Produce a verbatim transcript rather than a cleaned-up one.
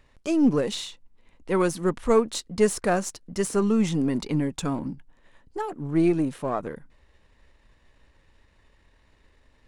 English. There was reproach, disgust, disillusionment in her tone. Not really, Father.